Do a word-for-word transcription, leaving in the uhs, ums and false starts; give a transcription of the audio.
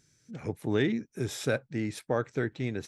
hopefully set the Spark thirteen